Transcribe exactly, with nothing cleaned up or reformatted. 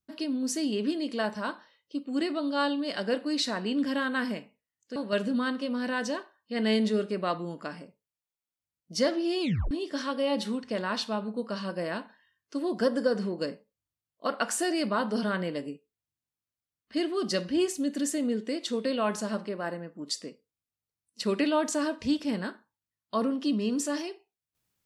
के मुंह से ये भी निकला था कि पूरे बंगाल में अगर कोई शालीन घराना है तो वर्धमान के महाराजा या नयनजोर के बाबुओं का है। जब ये नहीं कहा गया झूठ कैलाश बाबू को कहा गया तो वो गदगद हो गए और अक्सर ये बात दोहराने लगे। फिर वो जब भी इस मित्र से मिलते छोटे लॉर्ड साहब के बारे में पूछते। छोटे लॉर्ड साहब ठीक है ना? और उनकी मेम साहिब?